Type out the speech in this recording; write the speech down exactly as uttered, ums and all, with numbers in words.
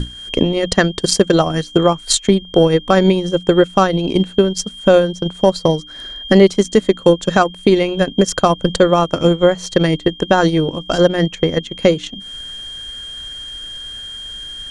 in the attempt to civilize the rough street boy by means of the refining influence of ferns and fossils, and it is difficult to help feeling that Miss Carpenter rather overestimated the value of elementary education.